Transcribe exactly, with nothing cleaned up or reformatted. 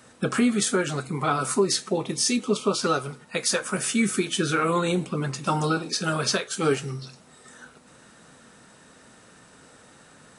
The previous version of the compiler fully supported C plus plus eleven, except for a few features that are only implemented on the Linux and O S X versions.